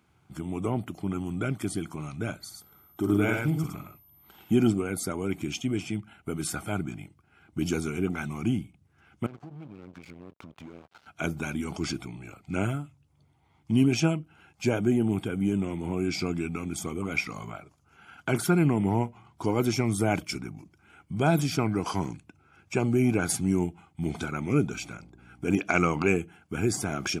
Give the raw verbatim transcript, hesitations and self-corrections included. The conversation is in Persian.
که مدام تو خونه موندن کسل کننده است. تو رو درک میکنم. یه روز باید سوار کشتی بشیم و به سفر بریم. به جزایر قناری. من خوب میدونم که شما توتیا از دریا خوشتون میاد. نه؟ نیمه شب جعبه محتوی نامه های شاگردان سابقش را آورد. اکثر نامه ها کاغذشان زرد شده بود. بعضیشان را خواند. جنبه‌ای رسمی و محترمانه داشتند، ولی علاقه و حس حق